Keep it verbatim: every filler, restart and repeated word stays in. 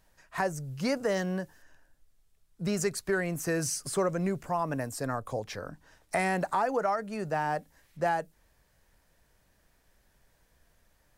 has given these experiences sort of a new prominence in our culture. And I would argue that that